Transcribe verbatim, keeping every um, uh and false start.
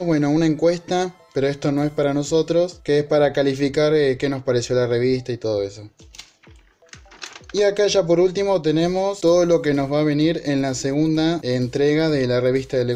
Bueno, una encuesta, pero esto no es para nosotros, que es para calificar eh, qué nos pareció la revista y todo eso. Y acá ya por último tenemos todo lo que nos va a venir en la segunda entrega de la revista de